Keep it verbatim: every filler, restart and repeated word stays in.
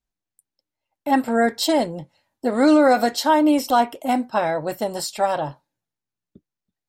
Emperor Qin, the ruler of a Chinese-like empire within the strata.